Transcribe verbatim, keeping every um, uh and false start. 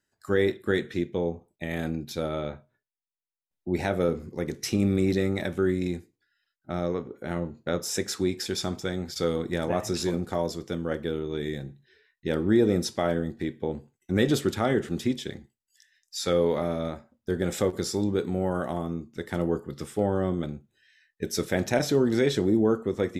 great, great people. And uh, we have a like a team meeting every uh, about six weeks or something. So yeah, lots Excellent. of Zoom calls with them regularly, and yeah, really inspiring people. And they just retired from teaching. So uh, they're going to focus a little bit more on the kind of work with the forum. And it's a fantastic organization. We work with like the